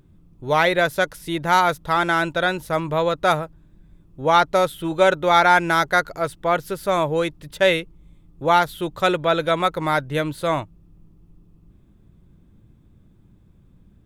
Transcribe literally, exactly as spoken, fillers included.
वायरसक सीधा स्थानान्तरण सम्भवतः वा तऽ सुगर द्वारा नाकक स्पर्शसँ होइत छै वा सूखल बलगमक माध्यमसँ।